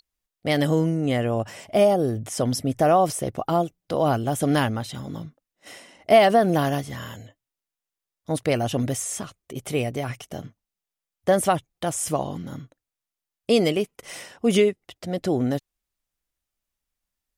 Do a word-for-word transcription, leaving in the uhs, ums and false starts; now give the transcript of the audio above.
Med en hunger och eld som smittar av sig på allt och alla som närmar sig honom. Även Lara Järn. Hon spelar som besatt i tredje akten. Den svarta svanen. Innerligt och djupt med toner